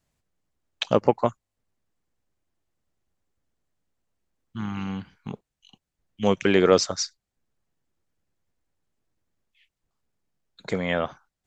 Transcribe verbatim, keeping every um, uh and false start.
¿A poco? Mm, mu- muy peligrosas. Qué miedo.